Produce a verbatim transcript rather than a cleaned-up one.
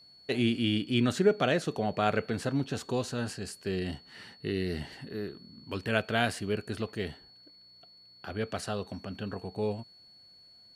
Y, y, y nos sirve para eso, como para repensar muchas cosas, este, eh, eh, voltear atrás y ver qué es lo que había pasado con Panteón Rococó.